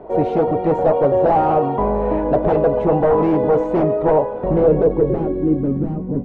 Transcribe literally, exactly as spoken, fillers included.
Sisho kutesa kwa zamu. Napenda mchumba ulivyo simple. Miondoko back ni barako.